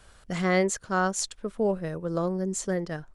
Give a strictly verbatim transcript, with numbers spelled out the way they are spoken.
The hands clasped before her were long and slender,